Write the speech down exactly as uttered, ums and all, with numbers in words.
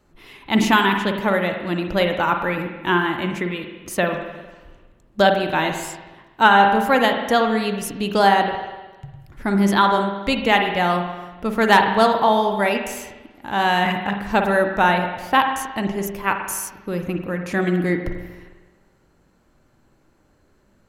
And Sean actually covered it when he played at the Opry uh, in tribute. So, love you guys. Uh, before that, Del Reeves, Be Glad, from his album Big Daddy Del. Before that, Well All Right, uh, a cover by Fat and His Cats, who I think were a German group.